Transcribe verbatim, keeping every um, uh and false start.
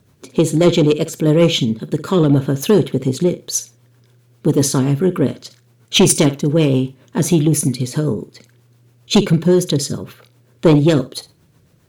his leisurely exploration of the column of her throat with his lips. With a sigh of regret, she stepped away as he loosened his hold. She composed herself, then yelped,